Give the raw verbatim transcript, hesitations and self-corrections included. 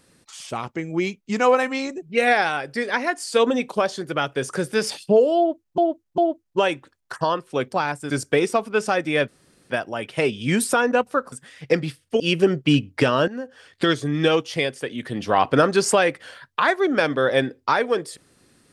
shopping week. You know what I mean? Yeah, dude, I had so many questions about this because this whole, whole, whole like conflict classes is based off of this idea that like, hey, you signed up for class, and before even begun, there's no chance that you can drop. And I'm just like, I remember, and I went